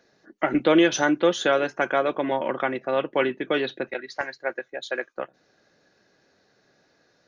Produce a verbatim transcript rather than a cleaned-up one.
Antonio Santos se ha destacado como organizador político y especialista en estrategias electorales.